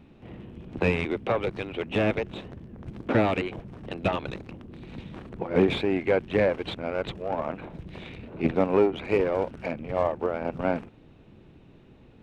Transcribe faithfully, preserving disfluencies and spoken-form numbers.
The Republicans were Javits, Prouty, and Dominic. Well, you see, you got Javits, now that's one. He's going to lose Hill and Yarborough and Randall.